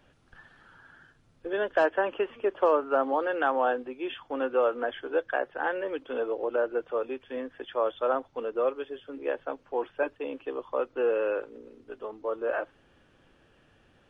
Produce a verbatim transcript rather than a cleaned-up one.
ببینید قطعا کسی که تا زمان نمایندگیش خونه دار نشده قطعا نمیتونه به قول حضرت عالی تو این سه چهار سال هم خونه دار بشه، چون دیگه اصلا فرصت این که بخواد به دنبال